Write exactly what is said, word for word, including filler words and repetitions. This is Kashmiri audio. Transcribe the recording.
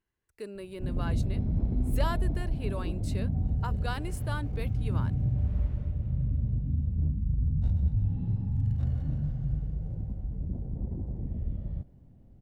کٕننہٕ یِنہٕ واجنہِ زِیٛادٕ تر ہیرویِن چھِ افغانستان پٮ۪ٹھ یِوان۔